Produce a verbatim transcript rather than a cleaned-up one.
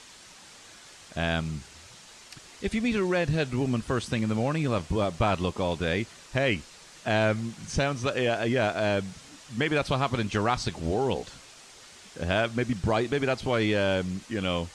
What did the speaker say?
Um, if you meet a red-headed woman first thing in the morning, you'll have b- bad luck all day. Hey, um, sounds like uh, yeah. Uh, maybe that's what happened in Jurassic World. Uh, maybe bright. Maybe that's why um, you know